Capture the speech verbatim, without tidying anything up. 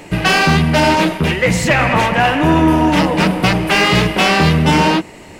Les serments d'amour